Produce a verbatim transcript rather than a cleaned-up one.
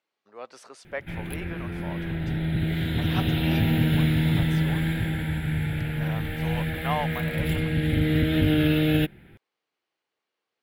Und du hattest Respekt vor Regeln und vor Autorität. Man kannte die Motivation. Ähm, so, genau, meine Eltern.